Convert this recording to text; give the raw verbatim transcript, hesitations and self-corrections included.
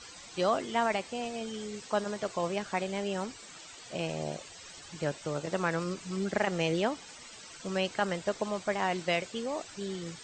Yo, la verdad que el- cuando me tocó viajar en avión, eh, yo tuve que tomar un, un remedio, un medicamento como para el vértigo y